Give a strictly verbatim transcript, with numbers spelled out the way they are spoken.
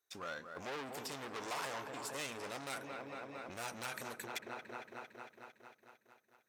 Right. The more we continue to rely on these things, and I'm not, I'm not, I'm not knocking the.